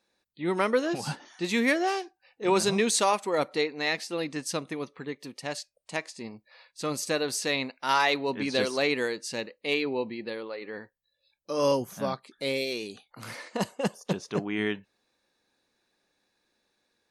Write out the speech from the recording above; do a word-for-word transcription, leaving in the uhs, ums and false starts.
Do you remember this? What? Did you hear that? It was no. a new software update, and they accidentally did something with predictive text texting. So instead of saying I will be it's there just... later, it said A will be there later. Oh, fuck yeah. A. It's just a weird